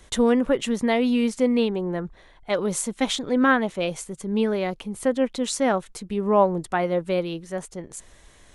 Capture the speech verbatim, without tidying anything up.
tone which was now used in naming them, it was sufficiently manifest that Amelia considered herself to be wronged by their very existence.